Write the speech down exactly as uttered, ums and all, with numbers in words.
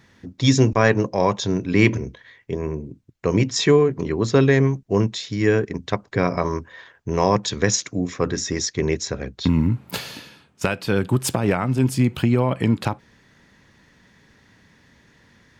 diesen beiden Orten leben, in Domizio in Jerusalem und hier in Tabqa am Nordwestufer des Sees Genezareth. Mhm. Seit äh, gut zwei Jahren sind Sie Prior in Tabqa.